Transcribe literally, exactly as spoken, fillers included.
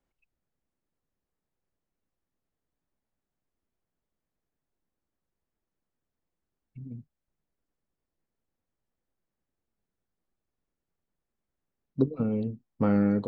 Ừ. Đúng rồi, mà